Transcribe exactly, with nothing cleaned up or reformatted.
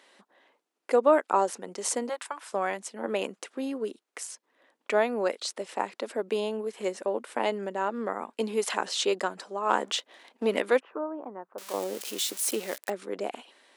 Gilbert Osmond descended from Florence and remained three weeks, during which the fact of her being with his old friend Madame Merle, in whose house she had gone to lodge, made it virtually inevitable that he should see her every day.